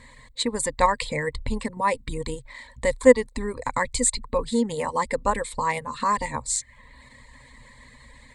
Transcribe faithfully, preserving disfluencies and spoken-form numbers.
She was a dark-haired, pink-and-white beauty that flitted through artistic bohemia like a butterfly in a hothouse.